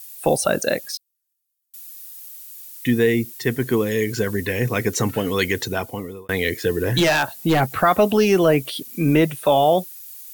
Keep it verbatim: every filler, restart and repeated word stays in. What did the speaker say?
full-size eggs. Do they typically lay eggs every day? Like at some point will they get to that point where they're laying eggs every day? Yeah, yeah, probably like mid-fall.